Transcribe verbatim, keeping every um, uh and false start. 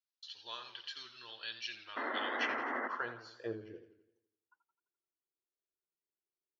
Longitudinal engine mount option for Prince engine.